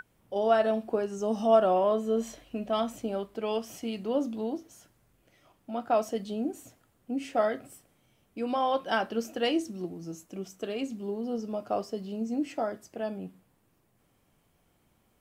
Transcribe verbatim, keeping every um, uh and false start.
ou eram coisas horrorosas. Então, assim, eu trouxe duas blusas, uma calça jeans, um shorts e uma outra... Ah, trouxe três blusas. Trouxe três blusas, uma calça jeans e um shorts pra mim.